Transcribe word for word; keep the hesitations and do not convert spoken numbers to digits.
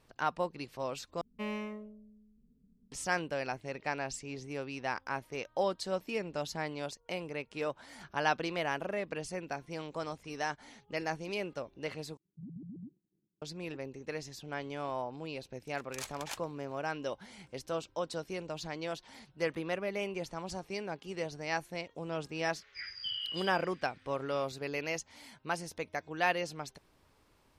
apócrifos con el santo de la cercana Sis dio vida hace ochocientos años en Greccio a la primera representación conocida del nacimiento de Jesucristo. dos mil veintitrés es un año muy especial porque estamos conmemorando estos ochocientos años del primer Belén y estamos haciendo aquí desde hace unos días una ruta por los belenes más espectaculares, más